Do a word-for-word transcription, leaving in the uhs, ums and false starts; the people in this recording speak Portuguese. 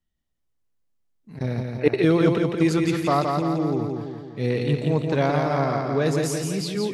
É, eu, eu, eu preciso, de fato, é, encontrar o exercício